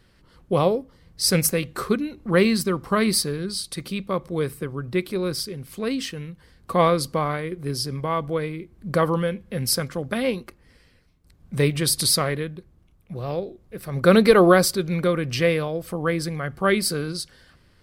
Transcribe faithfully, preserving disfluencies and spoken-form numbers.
Well, since they couldn't raise their prices to keep up with the ridiculous inflation caused by the Zimbabwe government and central bank, they just decided, well, if I'm going to get arrested and go to jail for raising my prices,